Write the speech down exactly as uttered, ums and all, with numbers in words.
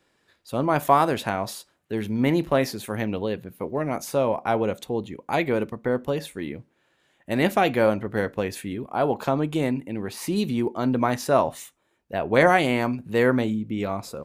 So in my Father's house, there's many places for him to live. If it were not so, I would have told you. I go to prepare a place for you. And if I go and prepare a place for you, I will come again and receive you unto myself, that where I am, there may ye be also.